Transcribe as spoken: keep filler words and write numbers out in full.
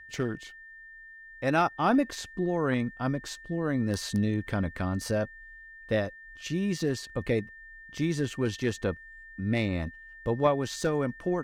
church. And I, I'm exploring, I'm exploring this new kind of concept that Jesus, okay, Jesus was just a man, but what was so important